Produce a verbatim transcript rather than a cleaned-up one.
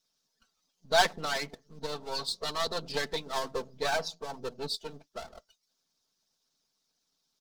That night, there was another jetting out of gas from the distant planet.